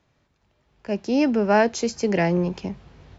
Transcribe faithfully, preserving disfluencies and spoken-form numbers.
какие бывают шестигранники